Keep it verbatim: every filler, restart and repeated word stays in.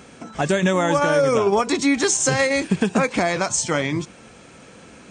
I don't know where Whoa, I was going with that. What did you just say? Okay, that's strange.